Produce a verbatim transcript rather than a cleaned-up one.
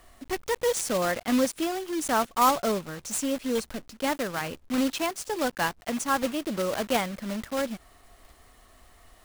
He picked up his sword and was feeling himself all over to see if he was put together right when he chanced to look up and saw the Gigaboo again coming toward him.